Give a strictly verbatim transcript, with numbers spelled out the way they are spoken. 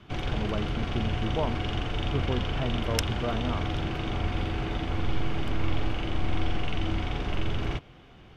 come away from the skin if you want, to avoid the pain involved in drying up.